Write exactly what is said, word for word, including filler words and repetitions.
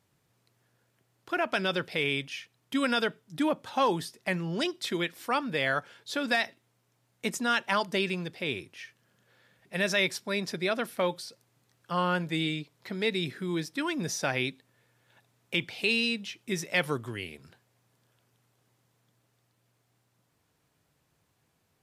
Put up another page, do another, do a post and link to it from there so that it's not outdating the page. And as I explained to the other folks on the committee who is doing the site, a page is evergreen.